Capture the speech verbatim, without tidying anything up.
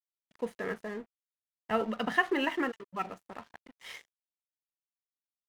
كفتة مثلًا، أو ب باخاف من اللحمة اللي من برّه الصراحة يعني.